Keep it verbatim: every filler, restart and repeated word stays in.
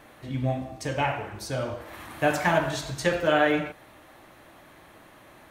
you won't tip backward. So that's kind of just a tip that I